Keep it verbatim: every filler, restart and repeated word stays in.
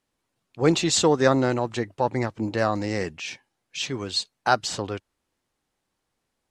When she saw the unknown object bobbing up and down the edge, she was absolutely